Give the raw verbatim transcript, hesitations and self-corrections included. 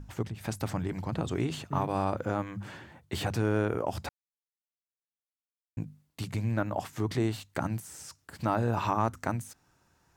wirklich fest davon leben konnte, also ich, mhm. aber ähm, ich hatte auch die gingen dann auch wirklich ganz knallhart, ganz